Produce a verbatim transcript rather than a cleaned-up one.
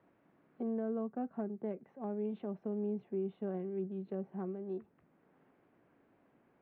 In the local context, orange also means racial and religious harmony.